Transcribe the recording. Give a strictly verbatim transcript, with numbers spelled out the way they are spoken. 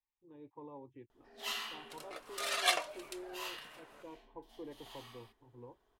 নাকি খোলা উচিত না। তা হঠাৎ করে হচ্ছে যে একটা খপ করে একটা শব্দ হলো।